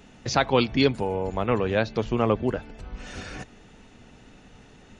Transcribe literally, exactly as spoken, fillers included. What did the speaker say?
Saco el tiempo, Manolo, ya esto es una locura.